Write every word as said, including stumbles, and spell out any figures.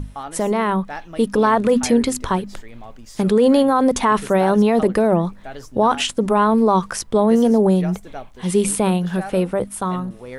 So now, he gladly tuned his pipe, and leaning on the taffrail near the girl, watched the brown locks blowing in the wind as he sang her favorite song.